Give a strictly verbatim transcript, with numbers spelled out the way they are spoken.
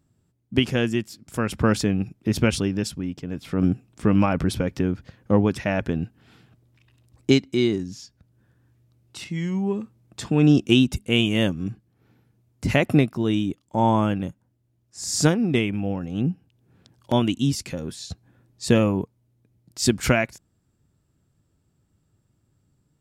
because it's first person, especially this week, and it's from, from my perspective or what's happened. It is two twenty-eight a.m. technically on Sunday morning on the East Coast. So subtract